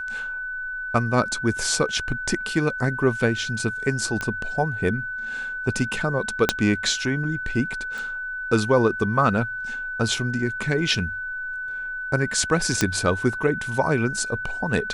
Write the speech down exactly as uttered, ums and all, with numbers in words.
and that with such particular aggravations of insult upon him, that he cannot but be extremely piqued, as well at the manner as from the occasion, and expresses himself with great violence upon it.